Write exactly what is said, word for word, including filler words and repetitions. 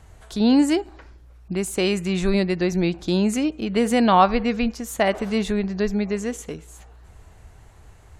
quinze de seis de junho de dois mil e quinze e dezenove de vinte e sete de junho de dois mil e dezesseis.